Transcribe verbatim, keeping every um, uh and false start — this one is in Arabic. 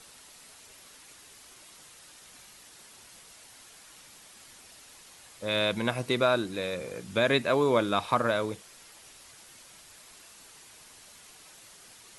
آه، من ناحيه ايه بقى، ال- بارد قوي ولا حر قوي؟